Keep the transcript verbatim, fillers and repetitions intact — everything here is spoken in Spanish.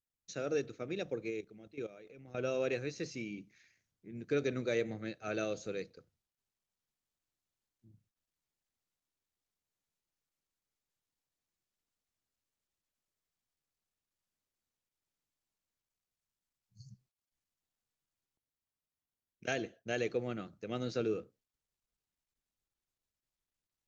saber de tu familia, porque como te digo, hemos hablado varias veces y creo que nunca habíamos hablado sobre esto. Dale, dale, cómo no. Te mando un saludo.